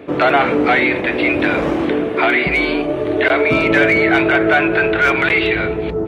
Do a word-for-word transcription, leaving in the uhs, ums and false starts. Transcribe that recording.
Tanah air tercinta, hari ini kami dari Angkatan Tentera Malaysia